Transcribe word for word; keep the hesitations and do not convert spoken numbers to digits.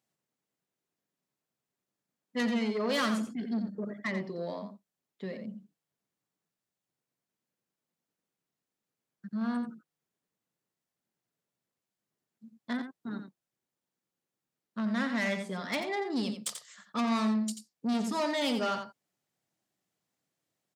对对，有氧其实不做太多，对。啊，啊，嗯，啊，那还行。哎，那你，嗯，你做那个